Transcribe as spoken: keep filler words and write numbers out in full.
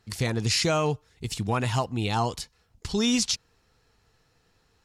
Big fan of the show. If you want to help me out, please